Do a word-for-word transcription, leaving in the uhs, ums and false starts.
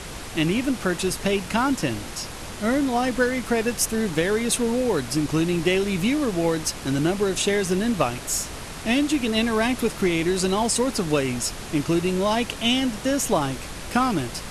and even purchase paid content. Earn library credits through various rewards, including daily view rewards and the number of shares and invites. And you can interact with creators in all sorts of ways, including like and dislike, comment,